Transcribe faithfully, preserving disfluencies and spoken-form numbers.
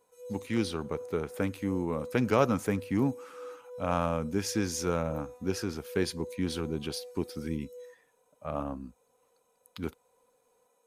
book user, but uh, thank you, uh, thank God, and thank you. Uh, this is uh, this is a Facebook user that just put the um, the